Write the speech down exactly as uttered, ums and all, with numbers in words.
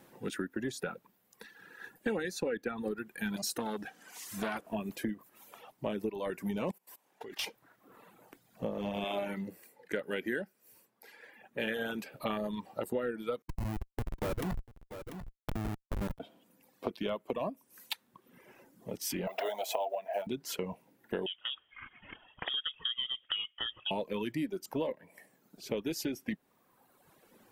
was reproduced at. Anyway, so I downloaded and installed that onto my little Arduino, which I've um, got right here. And um, I've wired it up, put the output on. Let's see, I'm doing this all one-handed, so all L E D that's glowing. So this is the